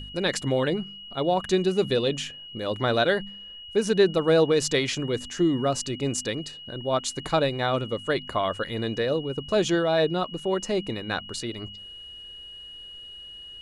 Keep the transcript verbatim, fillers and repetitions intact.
The next morning, I walked into the village, mailed my letter, visited the railway station with true rustic instinct, and watched the cutting out of a freight car for Annandale with a pleasure I had not before taken in that proceeding.